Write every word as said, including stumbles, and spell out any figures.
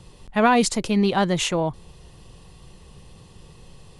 Her eyes took in the other shore.